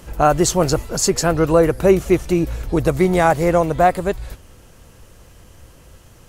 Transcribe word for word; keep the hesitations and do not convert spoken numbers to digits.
Uh, this one's a, a six hundred litre P fifty with the Vineyard head on the back of it.